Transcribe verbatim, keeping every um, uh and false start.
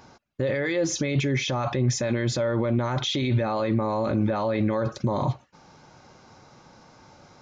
The area's major shopping centers are Wenatchee Valley Mall and Valley North Mall.